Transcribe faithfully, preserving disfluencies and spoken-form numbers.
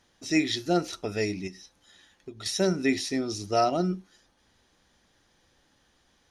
Tigejda n teqbaylit, ggten deg-s imezdaɣen.